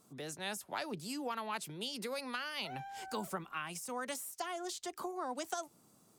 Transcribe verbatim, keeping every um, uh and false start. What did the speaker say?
business. Why would you want to watch me doing mine? Go from eyesore to stylish decor with a